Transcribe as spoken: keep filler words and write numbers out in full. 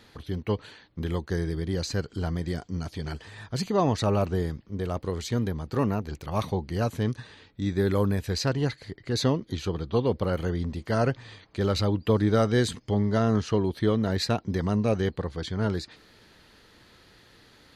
por ciento de lo que debería ser la media nacional. Así que vamos a hablar de, de la profesión de matrona, del trabajo que hacen y de lo necesarias que, que son, y sobre todo para reivindicar que las autoridades pongan solución a esa demanda de profesionales.